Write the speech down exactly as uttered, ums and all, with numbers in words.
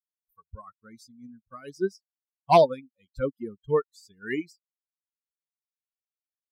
for Brock Racing Enterprises, hauling a Tokyo Torch Series.